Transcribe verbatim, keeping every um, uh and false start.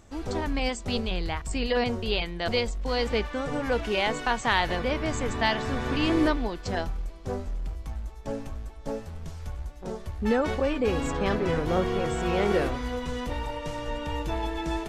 Escúchame, Spinella, si lo entiendo. Después de todo lo que has pasado, debes estar sufriendo mucho. No puedes cambiar lo que siento.